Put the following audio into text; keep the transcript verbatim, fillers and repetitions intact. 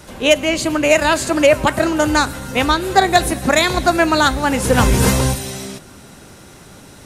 ఏ దేశం ఉండి, ఏ రాష్ట్రం ఉండి, ఏ పట్టణంలో ఉన్నా మేమందరం కలిసి ప్రేమతో మిమ్మల్ని ఆహ్వానిస్తున్నాం.